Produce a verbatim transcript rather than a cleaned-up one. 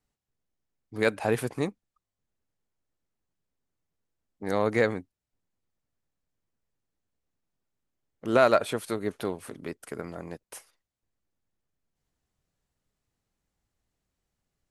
بجد حريف اتنين؟ هو جامد. لا لا، شفته جبته في البيت كده من على النت.